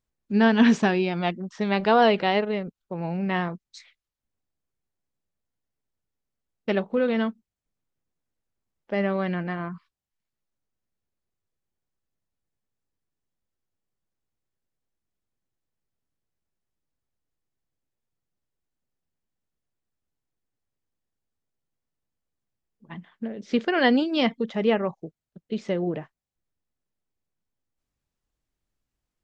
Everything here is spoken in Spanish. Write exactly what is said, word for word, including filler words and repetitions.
No, no lo sabía. Me ac- se me acaba de caer de- como una... Te lo juro que no. Pero bueno, nada. Bueno, no- si fuera una niña, escucharía Roju. Estoy segura.